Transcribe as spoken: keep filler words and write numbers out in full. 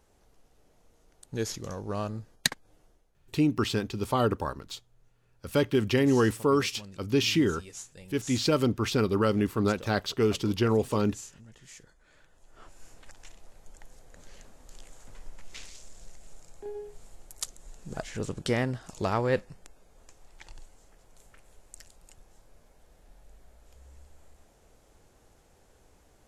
This you want to run. fifteen percent to the fire departments. Effective January first of this year, fifty-seven percent of the revenue from that tax goes to the general fund. I'm not too sure. That shows up again. Allow it.